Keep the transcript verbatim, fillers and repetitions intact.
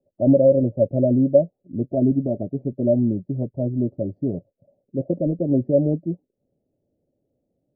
Ka morao re Lefapha la Labour le kwale dibaka tse fepelang metsi Hot House le Excelsior. Lekgotla la Tsamaiso ya Motse